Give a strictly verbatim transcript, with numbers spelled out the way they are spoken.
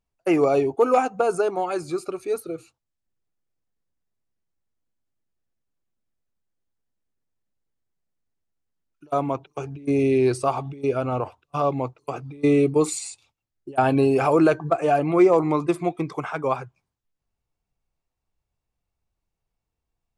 أيوه، أيوه، كل واحد بقى زي ما هو عايز يصرف، يصرف. لا مطروح دي صاحبي أنا رحتها. مطروح دي بص، يعني هقول لك بقى، يعني موية والمالديف ممكن تكون حاجة واحدة.